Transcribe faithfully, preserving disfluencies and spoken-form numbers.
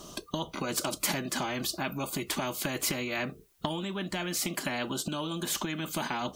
upwards of ten times at roughly twelve thirty a m, only when Darren Sinclair was no longer screaming for help